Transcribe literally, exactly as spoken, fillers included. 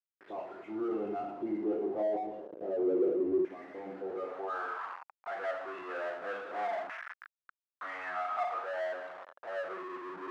It's really not too difficult. Uh, I got to use my phone pulled up where I got the uh,